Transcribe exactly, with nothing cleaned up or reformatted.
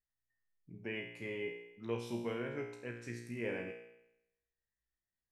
de que los superhéroes existieran